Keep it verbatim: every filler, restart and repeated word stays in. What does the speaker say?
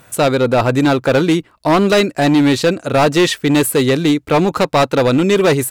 ಸಾವಿರದ ಹದಿನಾಲ್ಕರಲ್ಲಿ online animation Rajesh ಫಿನೆಸ್ಸೆಯಲ್ಲಿ ಪ್ರಮುಖ ಪಾತ್ರವನ್ನು ನಿರ್ವಹಿಸಿದರು.